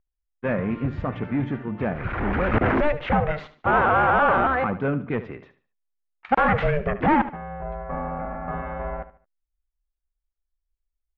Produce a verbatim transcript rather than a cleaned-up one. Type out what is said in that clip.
Today is such a beautiful day. The weather... I don't get it.